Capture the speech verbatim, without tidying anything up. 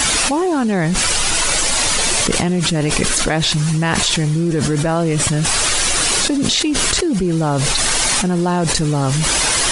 Why on earth? The energetic expression matched her mood of rebelliousness. Shouldn't she too be loved and allowed to love?